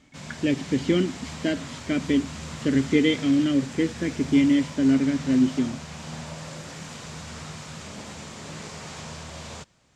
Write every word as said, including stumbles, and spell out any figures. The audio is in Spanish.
La expresión Staatskapelle se refiere a una orquesta que tiene esta larga tradición.